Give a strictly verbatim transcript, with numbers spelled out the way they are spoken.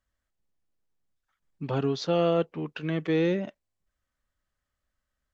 भरोसा टूटने पे